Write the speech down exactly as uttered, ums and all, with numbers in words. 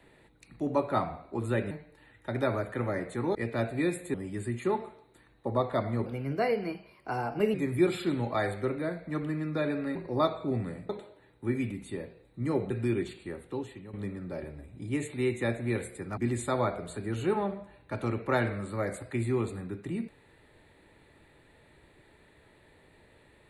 по бокам от задней. Когда вы открываете рот, это отверстие, язычок, по бокам небно-миндалинный. Мы видим вершину айсберга небно-миндалинной, лакуны. Вот вы видите небные дырочки в толще небно-миндалинной. Если эти отверстия на белесоватым содержимом, который правильно называется казиозный детрит,